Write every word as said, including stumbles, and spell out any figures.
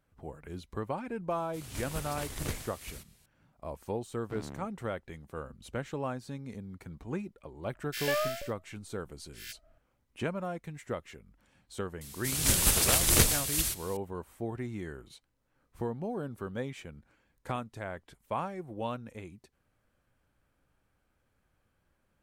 Support is provided by Gemini Construction, a full-service contracting firm specializing in complete electrical construction services. Gemini Construction, serving Greene and surrounding counties for over forty years. For more information, contact five one eight